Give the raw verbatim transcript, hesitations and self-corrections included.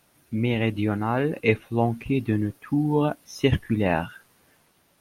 méridionale est flanquée d'une tour circulaire.